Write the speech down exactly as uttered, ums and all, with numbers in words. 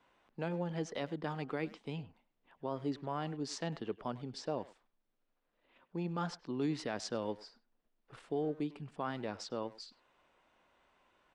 No one has ever done a great thing while his mind was centered upon himself. We must lose ourselves before we can find ourselves.